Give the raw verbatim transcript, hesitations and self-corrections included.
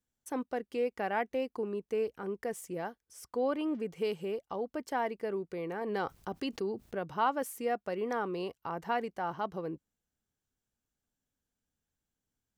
सम्पर्के karate कुमिते अङ्कस्य scoring विधेः औपचारिकरूपेण न, अपि तु प्रभावस्य परिणामे आधारिताः भवन्ति।